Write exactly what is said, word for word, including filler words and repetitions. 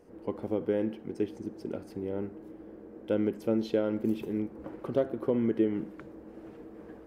Rockcover-Band mit sechzehn, siebzehn, achtzehn Jahren. Dann mit zwanzig Jahren bin ich in Kontakt gekommen mit dem